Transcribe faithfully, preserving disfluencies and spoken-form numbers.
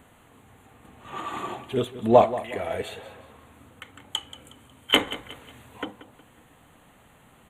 Just luck, guys.